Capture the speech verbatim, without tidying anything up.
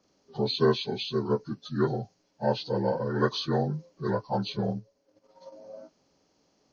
El proceso se repitió hasta la elección de la canción.